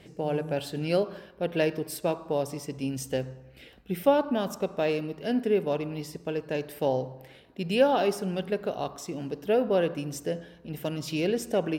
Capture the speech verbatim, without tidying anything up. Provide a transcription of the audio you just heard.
munisipale personeel wat lei tot swak basiese dienste. Privaat maatskappye moet intree waar die munisipaliteit val. Die D A eis onmiddellike aksie om betroubare dienste en finansiële stabiliteit